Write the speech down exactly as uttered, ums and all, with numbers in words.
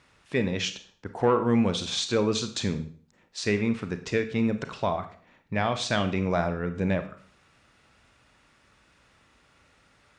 Finished, the courtroom was as still as a tomb, saving for the ticking of the clock, now sounding louder than ever.